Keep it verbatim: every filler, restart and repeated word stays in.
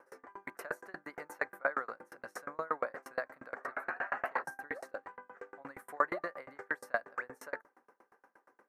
We tested the insect virulence in a similar way to that conducted for the P K S three study. Only forty to eighty percent of insect